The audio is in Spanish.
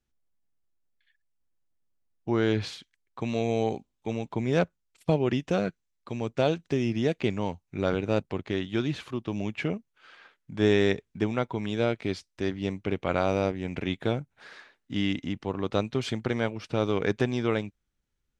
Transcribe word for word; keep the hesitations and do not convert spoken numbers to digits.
Pues como, como comida favorita, como tal, te diría que no, la verdad, porque yo disfruto mucho de, de una comida que esté bien preparada, bien rica, y, y por lo tanto siempre me ha gustado, he tenido la